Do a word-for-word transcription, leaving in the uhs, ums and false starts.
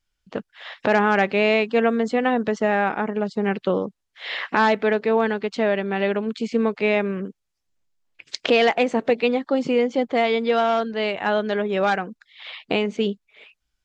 Pero ahora que, que lo mencionas, empecé a, a relacionar todo. Ay, pero qué bueno, qué chévere. Me alegro muchísimo que, mm, que la- esas pequeñas coincidencias te hayan llevado a donde, a donde los llevaron en sí.